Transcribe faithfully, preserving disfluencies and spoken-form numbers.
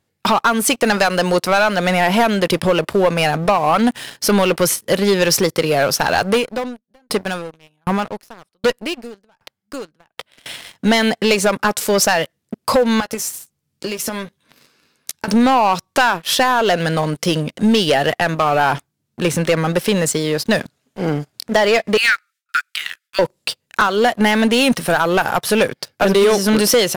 har ansiktena vända mot varandra, men era händer typ håller på med era barn som håller på och river och sliter er och så här. Det, de, den typen av umgänge har man också haft. Det är guld värt, guld värt. Men liksom att få så här komma till liksom att mata själen med någonting mer än bara liksom det man befinner sig i just nu. Mm. Där är det är och alla, nej men det är inte för alla, absolut. Alltså, det är precis som du säger,